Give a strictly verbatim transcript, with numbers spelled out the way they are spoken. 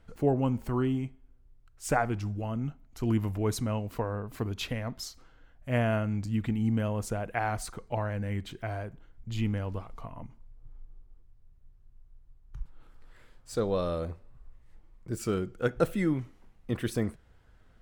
four one three Savage one to leave a voicemail for, for the champs. And you can email us at ask r n h at gmail dot com. So, uh, it's a, a, a few interesting